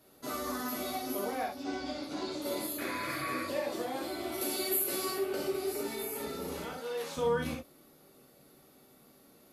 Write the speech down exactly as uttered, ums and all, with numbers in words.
The rat. Dance, rat. Not really sorry.